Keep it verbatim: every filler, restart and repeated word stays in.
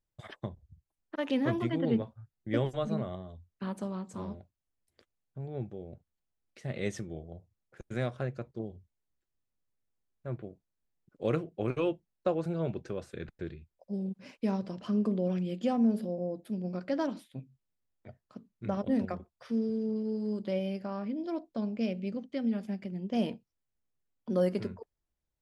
하긴 어, 한국 미국은 애들이, 막 그치. 위험하잖아. 맞아, 맞아. 어, 한국은 뭐 그냥 애지 뭐. 그 생각하니까 또 그냥 뭐 어려 어렵다고 생각은 못 해봤어 애들이. 어, 야, 나 방금 너랑 얘기하면서 좀 뭔가 깨달았어. 그러니까 음, 나는 어떤 거? 그러니까 그 내가 힘들었던 게 미국 때문이라 생각했는데 너 얘기 음, 듣고